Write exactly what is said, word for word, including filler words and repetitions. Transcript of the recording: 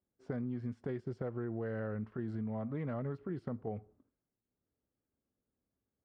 and using stasis everywhere and freezing water, you know, and it was pretty simple.